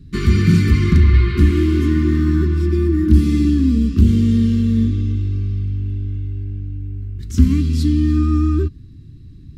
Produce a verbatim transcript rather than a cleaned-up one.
Protect you.